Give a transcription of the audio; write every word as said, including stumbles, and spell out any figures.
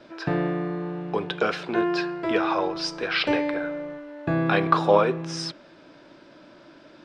und öffnet ihr Haus der Schnecke. Ein Kreuz